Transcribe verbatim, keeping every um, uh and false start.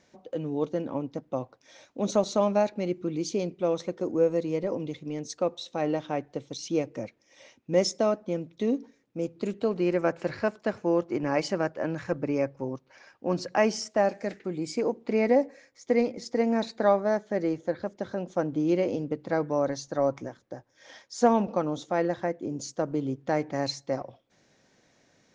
in Norden aan te pak. Ons sal saamwerk met die polisie en plaaslike owerhede om die gemeenskapsveiligheid te verseker. Misdaad neem toe met troeteldiere wat vergiftig word en huise wat ingebreek word. Ons eis sterker polisieoptrede, streng, strenger strawe vir die vergiftiging van diere en betroubare straatligte. Saam kan ons veiligheid en stabiliteit herstel.